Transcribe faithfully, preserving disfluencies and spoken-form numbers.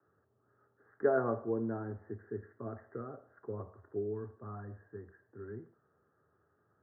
Skyhawk one nine six six Foxtrot, squawk four five six three.